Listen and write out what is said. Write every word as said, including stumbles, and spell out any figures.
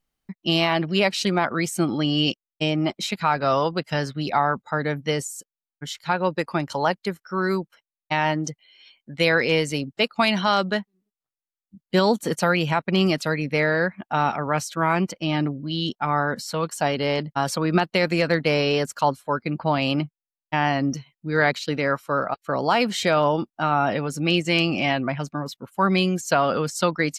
And we actually met recently in Chicago because we are part of this Chicago Bitcoin Collective group. And there is a Bitcoin hub built. It's already happening. It's already there, uh, a restaurant. And we are so excited. Uh, so we met there the other day. It's called Fork and Coin. And we were actually there for, for a live show. Uh, it was amazing. And my husband was performing. So it was so great to